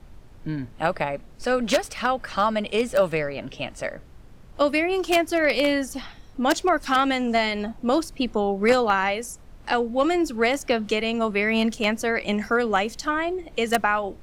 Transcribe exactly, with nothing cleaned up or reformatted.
Mm. Okay. So just how common is ovarian cancer? Ovarian cancer is much more common than most people realize. A woman's risk of getting ovarian cancer in her lifetime is about